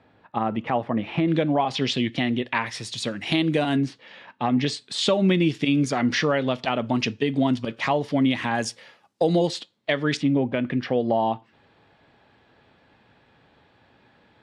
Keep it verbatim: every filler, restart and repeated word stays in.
uh, the California handgun roster, so you can get access to certain handguns. Um, just so many things. I'm sure I left out a bunch of big ones, but California has almost every single gun control law